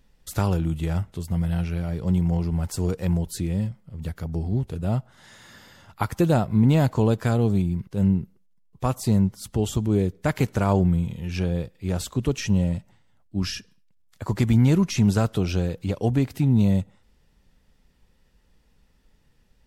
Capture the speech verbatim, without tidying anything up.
stále ľudia, to znamená, že aj oni môžu mať svoje emócie, vďaka Bohu teda. Ak teda mne ako lekárovi ten pacient spôsobuje také traumy, že ja skutočne už ako keby neručím za to, že ja objektívne